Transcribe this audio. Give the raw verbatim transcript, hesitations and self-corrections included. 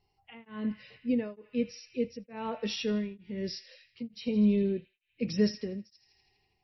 And, you know, it's it's about assuring his continued existence